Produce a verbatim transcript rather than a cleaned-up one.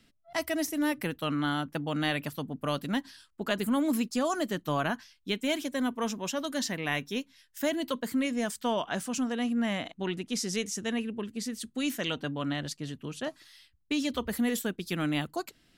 έκανε στην άκρη τον Τεμπονέρα και αυτό που πρότεινε, που κατά τη γνώμη μου δικαιώνεται τώρα, γιατί έρχεται ένα πρόσωπο σαν τον Κασελάκη, φέρνει το παιχνίδι αυτό, εφόσον δεν έγινε πολιτική συζήτηση, δεν έγινε πολιτική συζήτηση που ήθελε ο Τεμπονέρας και ζητούσε, πήγε το παιχνίδι στο επικοινωνιακό